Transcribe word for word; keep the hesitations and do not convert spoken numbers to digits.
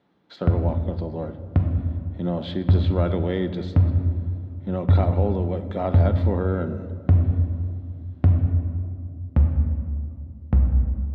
started walking with the Lord. You know, she just right away just, you know, caught hold of what God had for her, and